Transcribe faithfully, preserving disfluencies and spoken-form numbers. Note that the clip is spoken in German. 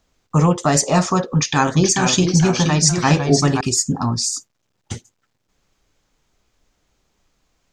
Rot-Weiß Erfurt und Stahl Riesa schieden hier bereits drei Oberligisten aus.